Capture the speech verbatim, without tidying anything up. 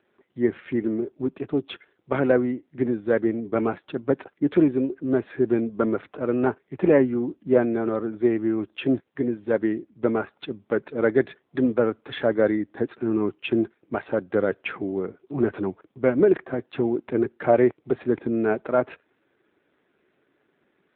የፊልም ውጤቶች ባህላዊ ግንዛቤን በማስጨበጥ የቱሪዝም መስህብን በመፍጠርና የተለያዩ የአኗኗር ዘይቤዎችን ግንዛቤ በማስጨበጥ ረገድ ድንበር ተሻጋሪ ተጽዕኖዎችን ማሳደራቸው እውነት ነው። በመልእክታቸው ጥንካሬ፣ በስለትና ጥራት